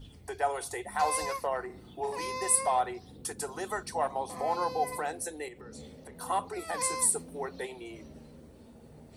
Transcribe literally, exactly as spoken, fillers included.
The Delaware State Housing Authority will lead this body to deliver to our most vulnerable friends and neighbors the comprehensive support they need